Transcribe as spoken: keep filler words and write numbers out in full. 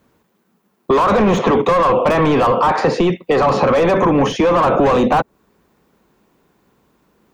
L'òrgan instructor del Premi del Accessit és el Servei de Promoció de la Qualitat